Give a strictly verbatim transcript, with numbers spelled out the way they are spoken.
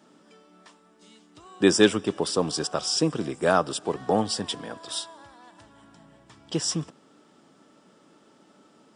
Desejo que possamos estar sempre ligados por bons sentimentos. Que sim.